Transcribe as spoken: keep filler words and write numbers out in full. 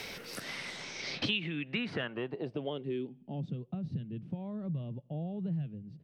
He who descended is the one who also ascended far above all the heavens,